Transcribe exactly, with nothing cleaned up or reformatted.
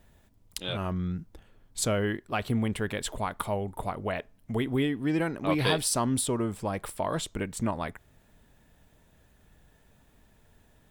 Yeah. Um, so like in winter it gets quite cold, quite wet. We we really don't. We okay. have some sort of like forest, but it's not like.